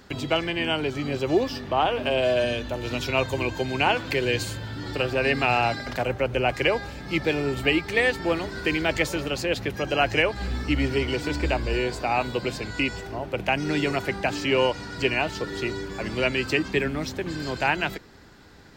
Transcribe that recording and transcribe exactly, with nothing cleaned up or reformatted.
Principalment eren les línies de bus, val? Eh, tant les nacional com el comunal, que les traslladem a carrer Prat de la Creu, i per als vehicles, bueno, tenim aquestes dreceres, que és Prat de la Creu, i Bisbe Iglesias, que també està en doble sentit, no? Per tant, no hi ha una afectació general, sí, Avinguda Meritxell, però no estem notant afectació.